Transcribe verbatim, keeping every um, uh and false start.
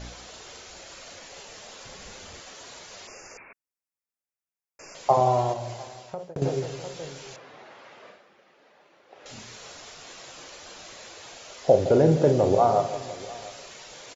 อ่าถ้าเป็นผมจะเล่นเป็นแบบว่า